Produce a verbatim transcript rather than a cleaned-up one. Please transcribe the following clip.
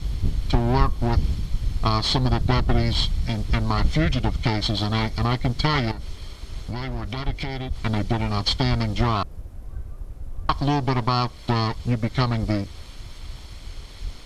to work with uh, some of the deputies in, in my fugitive cases, and I, and I can tell you, they were dedicated and they did an outstanding job. Talk a little bit about uh, you becoming the